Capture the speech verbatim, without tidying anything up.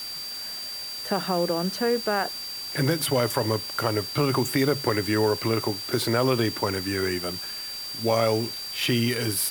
to hold on to. But and that's why, from a kind of political theatre point of view or a political personality point of view even, while she is